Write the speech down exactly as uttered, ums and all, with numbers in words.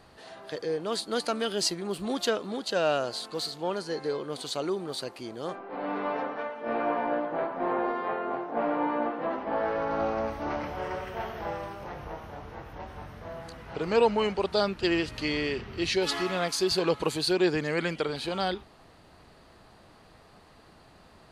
Eh, nós, nós também recebemos mucha, muitas coisas boas de, de nossos alunos aqui, não? Primero, muy importante es que ellos tienen acceso a los profesores de nivel internacional.